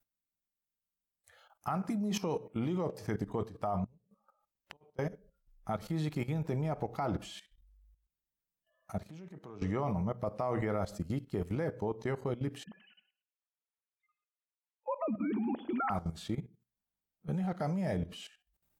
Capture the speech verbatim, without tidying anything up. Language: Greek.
Αν τιμήσω λίγο από τη θετικότητά μου, τότε αρχίζει και γίνεται μία αποκάλυψη. Αρχίζω και προσγειώνομαι, πατάω γερά στη γη και βλέπω ότι έχω ελλείψει. Άρνηση, δεν είχα καμία έλλειψη.